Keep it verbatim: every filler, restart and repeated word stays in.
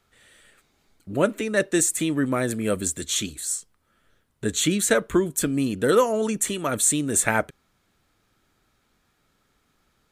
One thing that this team reminds me of is the Chiefs. The Chiefs have proved to me, they're the only team I've seen this happen.